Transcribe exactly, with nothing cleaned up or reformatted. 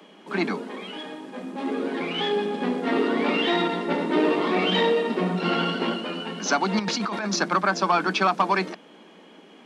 klidu. Za vodním příkopem se propracoval do čela favorit